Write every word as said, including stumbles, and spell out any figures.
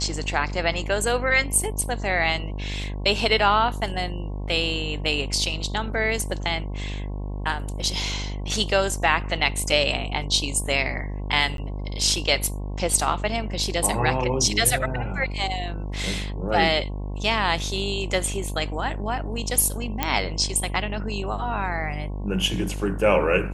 she's attractive, and he goes over and sits with her, and they hit it off, and then they they exchange numbers, but then um, he goes back the next day and she's there, and she gets pissed off at him because she doesn't reckon Oh she doesn't yeah, remember him. that's right. But yeah, he does. He's like, what? What? We just we met, and she's like, I don't know who you are, and And then she gets freaked out, right?